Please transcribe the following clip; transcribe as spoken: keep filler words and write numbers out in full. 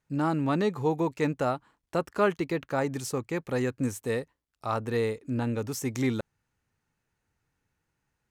ನಾನ್ ಮನೆಗ್ ಹೋಗೋಕ್ಕೇಂತ ತತ್ಕಾಲ್ ಟಿಕೆಟ್ ಕಾಯ್ದಿರ್ಸೋಕೆ ಪ್ರಯತ್ನಿಸ್ದೆ, ಆದ್ರೆ ನಂಗದು ಸಿಗ್ಲಿಲ್ಲ.